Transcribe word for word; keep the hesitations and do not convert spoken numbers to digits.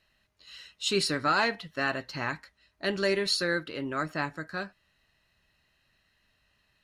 She survived that attack and later served in North Africa.